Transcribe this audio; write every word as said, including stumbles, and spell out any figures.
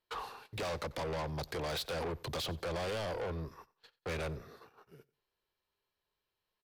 jalkapalloammattilaista ja huipputason pelaajaa on meidän